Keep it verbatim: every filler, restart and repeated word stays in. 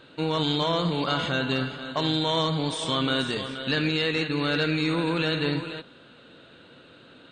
والله أحد الله الصمد لم يلد ولم يولد